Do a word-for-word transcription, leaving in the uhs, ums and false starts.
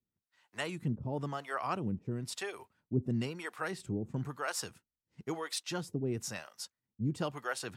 Now you can call them on your auto insurance too with the Name Your Price tool from Progressive. It works just the way it sounds. You tell Progressive